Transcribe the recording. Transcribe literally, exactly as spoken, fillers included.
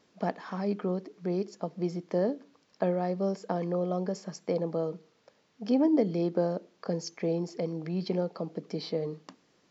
but high growth rates of visitor arrivals are no longer sustainable, given the labour constraints and regional competition.